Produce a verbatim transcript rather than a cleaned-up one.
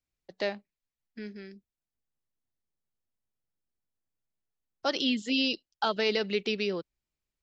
पता है। हम्म हम्म। और इजी अवेलेबिलिटी भी होती